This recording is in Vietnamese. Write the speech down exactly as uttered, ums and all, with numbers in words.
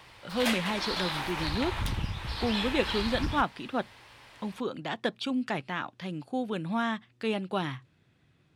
hơn mười hai triệu đồng từ nhà nước. Cùng với việc hướng dẫn khoa học kỹ thuật, ông Phượng đã tập trung cải tạo thành khu vườn hoa, cây ăn quả.